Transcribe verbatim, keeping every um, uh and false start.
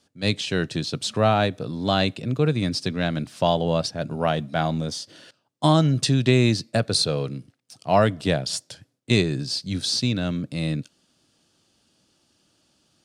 Make sure to subscribe, like, and go to the Instagram and follow us at Ride Boundless. On today's episode, our guest is, you've seen him in